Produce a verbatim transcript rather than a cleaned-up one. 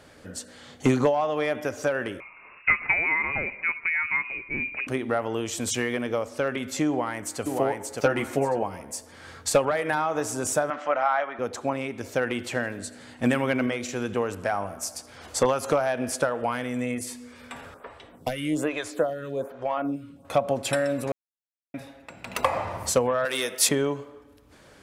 You go all the way up to thirty. Complete revolution, so you're going to go thirty-two winds to, four, to thirty-four winds. So right now this is a seven foot high, we go twenty-eight to thirty turns, and then we're going to make sure the door is balanced. So let's go ahead and start winding these. I usually get started with one couple turns, so we're already at two.